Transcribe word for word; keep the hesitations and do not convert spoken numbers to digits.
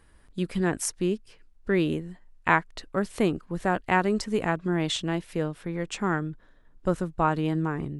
You cannot speak, breathe, act, or think without adding to the admiration I feel for your charm, both of body and mind.